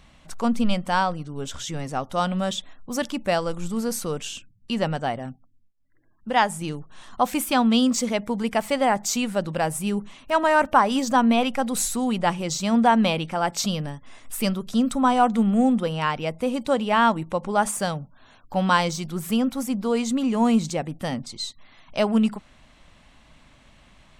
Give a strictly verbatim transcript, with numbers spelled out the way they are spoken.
continental e duas regiões autónomas, os arquipélagos dos Açores e da Madeira. Brasil. Oficialmente, República Federativa do Brasil é o maior país da América do Sul e da região da América Latina, sendo o quinto maior do mundo em área territorial e população, com mais de duzentos e dois milhões de habitantes. É o único